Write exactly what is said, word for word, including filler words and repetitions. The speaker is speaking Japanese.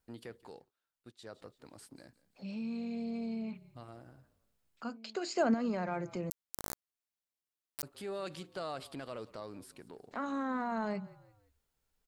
に結構ぶち当たってますね。へえ。はい。楽器としては何やられてる？楽器はギター弾きながら歌うんですけど。ああ。